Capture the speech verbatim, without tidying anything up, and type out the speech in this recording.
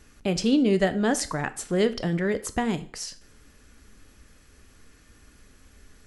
and he knew that muskrats lived under its banks.